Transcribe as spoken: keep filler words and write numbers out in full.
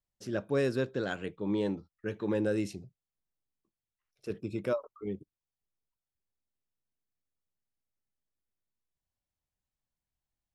Si la puedes ver, te la recomiendo. Recomendadísimo. Certificado.